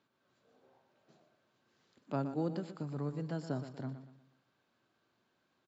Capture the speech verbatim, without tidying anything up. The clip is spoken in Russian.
Погода в Коврове на завтра.